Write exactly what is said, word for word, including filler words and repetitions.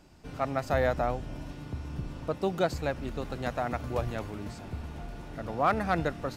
Karena saya tahu petugas lab itu ternyata anak buahnya Bu Lisa. Dan one hundred percent